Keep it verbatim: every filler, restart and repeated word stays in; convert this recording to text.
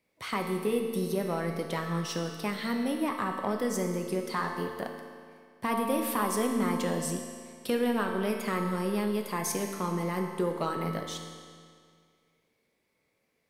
پدیده دیگه وارد جهان شد که همه ابعاد زندگی رو تغییر داد. پدیده فضای مجازی که روی مقوله تنهایی هم یه تاثیر کاملا دوگانه داشت.